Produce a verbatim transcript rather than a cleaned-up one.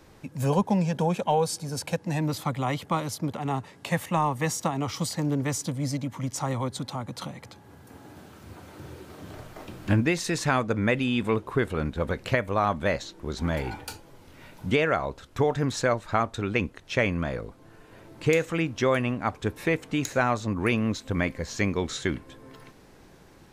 Die Wirkung hier durchaus dieses Kettenhemdes vergleichbar ist mit einer Kevlar-Weste, einer Schusshemdenweste, wie sie die Polizei heutzutage trägt. And this is how the medieval equivalent of a Kevlar vest was made. Geralt taught himself how to link chainmail, carefully joining up to fifty thousand rings to make a single suit.